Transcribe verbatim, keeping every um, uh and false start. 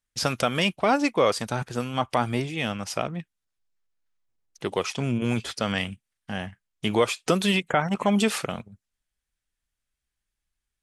Pensando também quase igual, assim, tava pensando numa parmegiana, sabe? Que eu gosto muito também. É. E gosto tanto de carne como de frango.